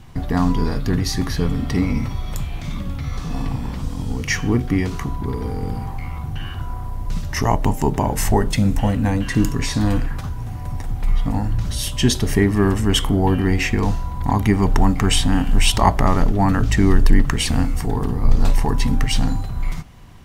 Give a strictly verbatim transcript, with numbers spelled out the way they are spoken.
down to that thirty-six seventeen, uh, which would be a uh, drop of about fourteen point nine two percent. So it's just a favor of risk-reward ratio. I'll give up one percent or stop out at one or two or three percent for uh, that fourteen percent.